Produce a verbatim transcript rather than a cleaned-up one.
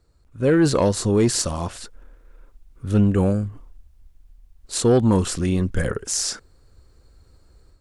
There is also a soft Vendôme, sold mostly in Paris.